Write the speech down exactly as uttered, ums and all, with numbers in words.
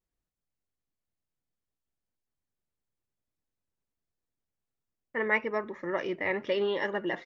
انا معاكي برضو في الرأي ده، يعني تلاقيني اغلب الافلام